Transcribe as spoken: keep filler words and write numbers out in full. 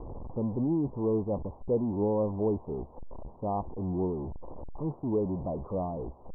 From beneath rose up a steady roar of voices, soft and woolly, punctuated by cries.